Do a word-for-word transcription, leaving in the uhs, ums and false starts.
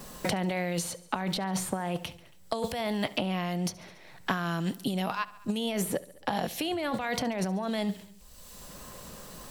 Bartenders are just like open and, um, you know, I, me as a female bartender, as a woman,